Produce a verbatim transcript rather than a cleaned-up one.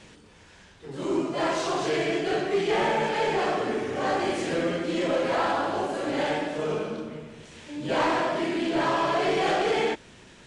Tout a changé depuis hier et la rue a des yeux qui regardent aux fenêtres. Il y a du lilas et il y a des...